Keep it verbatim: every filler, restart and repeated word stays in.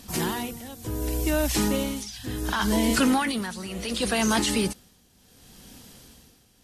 Uh, good morning, Madeline. Thank you very much for your